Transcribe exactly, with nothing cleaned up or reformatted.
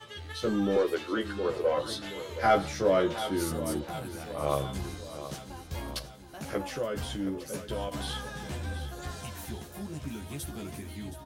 some more of the Greek Orthodox have tried to um, have tried to adopt